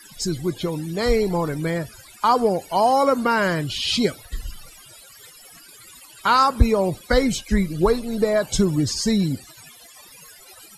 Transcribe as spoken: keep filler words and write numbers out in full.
boxes with your name on it, man. I want all of mine shipped. I'll be on Faith Street waiting there to receive.